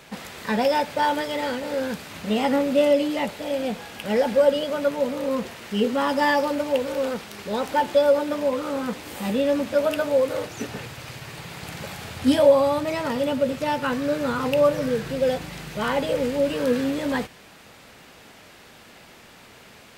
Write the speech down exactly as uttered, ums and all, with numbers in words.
അടകത്താമകനാണ് സ്നേഹം തേടിയട്ടെ വെള്ളപ്പൊടി കൊണ്ടുപോകണു തീർമാക കൊണ്ടുപോകണു മോക്കട്ട് കൊണ്ടുപോകണു കരിനമുട്ട് കൊണ്ടുപോകണു. ഈ ഓമന മകനെ പിടിച്ച കണ്ണു നാവോട് വ്യക്തികൾ പാടി ഊടി ഉള്ളിൽ മ